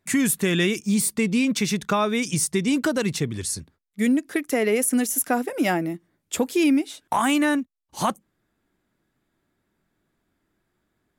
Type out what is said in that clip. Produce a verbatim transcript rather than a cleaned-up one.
iki yüz T L'ye istediğin çeşit kahveyi istediğin kadar içebilirsin. Günlük kırk T L'ye sınırsız kahve mi yani? Çok iyiymiş. Aynen. Hatta